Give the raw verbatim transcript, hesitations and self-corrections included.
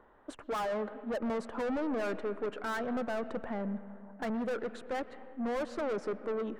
Most wild, yet most homely narrative which I am about to pen, I neither expect nor solicit belief.